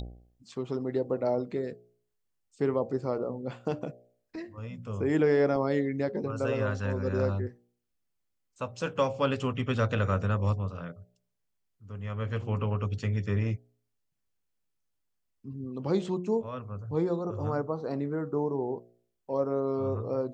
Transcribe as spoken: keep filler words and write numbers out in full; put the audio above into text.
Social media पर डाल के फिर वापस आ जाऊंगा। वही तो। सही लगेगा ना भाई, इंडिया का झंडा मजा ही आ लगाऊंगा जाएगा उधर यार। जाके। सबसे टॉप वाले चोटी पे जाके लगा देना, बहुत मजा आएगा। दुनिया में फिर फोटो वोटो खींचेंगी तेरी। हम्म, भाई सोचो। और बता। भाई अगर हाँ हाँ। हमारे पास एनीवेयर डोर हो और हाँ हाँ।